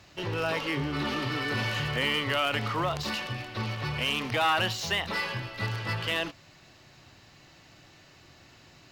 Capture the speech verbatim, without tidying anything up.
Like you, ain't got a crust, ain't got a cent, can't